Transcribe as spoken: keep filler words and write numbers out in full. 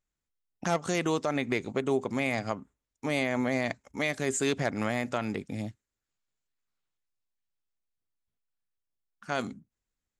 ครับเคยดูตอนเด็กๆไปดูกับแม่ครับแม่แม่แม่เคยซื้อแผ่นไว้ให้ตอนเด็กไงครับ